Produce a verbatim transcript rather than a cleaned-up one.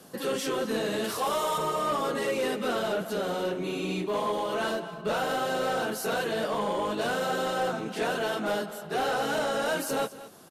تو شده خانه برتر میبارد بر سر عالم کرمت در سفر